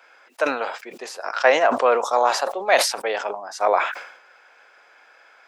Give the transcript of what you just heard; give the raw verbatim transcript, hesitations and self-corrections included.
Pinten loh Vintage, kayaknya baru kalah satu match sampai ya kalau nggak salah.